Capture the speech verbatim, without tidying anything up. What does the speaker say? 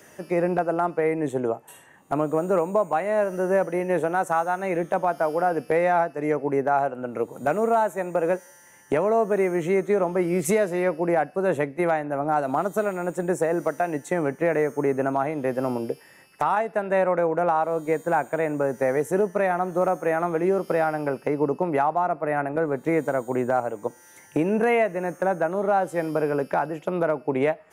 இருண்டதெல்லாம் பேய்ன்னு சொல்லுவாள். நமக்கு வந்து ரொம்ப பயம் இருந்தது அப்படின்னு சொன்னால் சாதாரண இருட்டை பார்த்தா கூட அது பேயாக தெரியக்கூடியதாக இருந்துருக்கும். தனுராசி என்பர்கள் எவ்வளோ பெரிய விஷயத்தையும் ரொம்ப ஈஸியாக செய்யக்கூடிய அற்புத சக்தி வாய்ந்தவங்க. அதை மனசில் நினச்சிட்டு செயல்பட்டால் நிச்சயம் வெற்றி அடையக்கூடிய தினமாக இன்றைய தினம் உண்டு. தாய் தந்தையருடைய உடல் ஆரோக்கியத்தில் அக்கறை என்பது தேவை. சிறு பிரயாணம், தூர பிரயாணம், வெளியூர் பிரயாணங்கள் கை கொடுக்கும். வியாபார பிரயாணங்கள் வெற்றியை தரக்கூடியதாக இருக்கும். இன்றைய தினத்தில் தனுராசி என்பர்களுக்கு அதிர்ஷ்டம் தரக்கூடிய